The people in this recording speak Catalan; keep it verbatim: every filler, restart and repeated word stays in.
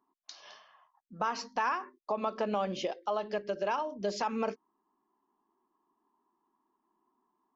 Va estar com a canonge a la catedral de Sant Martí.